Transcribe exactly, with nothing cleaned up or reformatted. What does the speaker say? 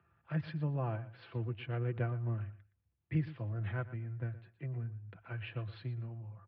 I see the lives for which I lay down mine, peaceful and happy in that England I shall see no more.